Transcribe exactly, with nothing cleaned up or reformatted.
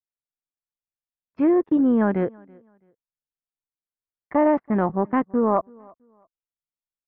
重機によるカラスの捕獲を